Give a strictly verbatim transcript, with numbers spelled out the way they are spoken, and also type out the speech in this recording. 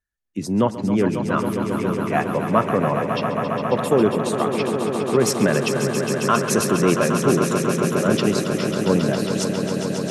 is not nearly enough to fill the gap of macro knowledge, portfolio construction, risk management, access to data and tools to financial institutions or investors.